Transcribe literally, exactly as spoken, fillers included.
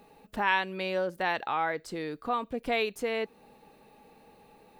plan meals that are too complicated.